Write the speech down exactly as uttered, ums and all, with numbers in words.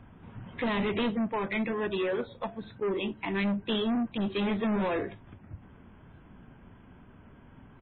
Clarity is important over years of schooling and when team teaching is involved.